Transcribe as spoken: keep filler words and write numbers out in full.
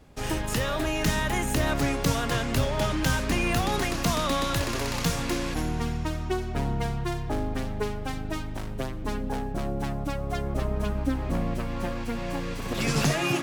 Tell me that it's everyone. I know I'm not the only one. You hate